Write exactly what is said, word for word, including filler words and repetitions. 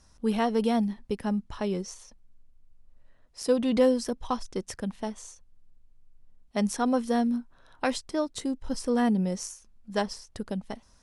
we have again become pious. So do those apostates confess, and some of them are still too pusillanimous thus to confess.